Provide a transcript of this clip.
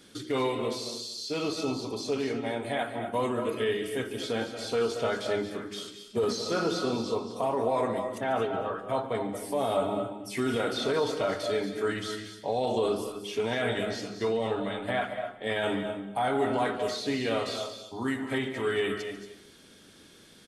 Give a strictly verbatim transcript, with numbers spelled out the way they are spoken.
ago, the citizens of the city of Manhattan voted a fifty cent sales tax increase. The citizens of Pottawatomie County are helping fund, through that sales tax increase, all the shenanigans that go on in Manhattan. And I would like to see us repatriate